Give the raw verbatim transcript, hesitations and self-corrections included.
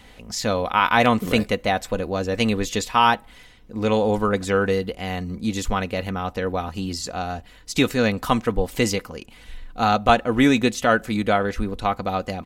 So I, I don't think right. that that's what it was. I think it was just hot, a little overexerted, and you just want to get him out there while he's uh, still feeling comfortable physically. Uh, but a really good start for Yu Darvish. We will talk about that